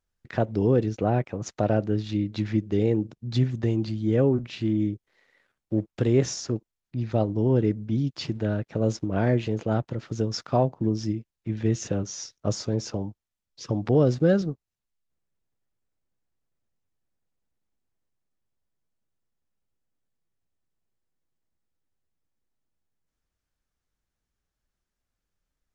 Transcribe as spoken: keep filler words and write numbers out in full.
indicadores lá, aquelas paradas de dividendo, dividend yield, o preço e valor, EBITDA, aquelas margens lá para fazer os cálculos e, e ver se as ações são, são boas mesmo?